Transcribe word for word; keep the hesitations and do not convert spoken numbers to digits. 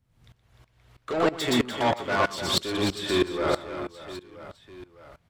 going to talk about some students who uh,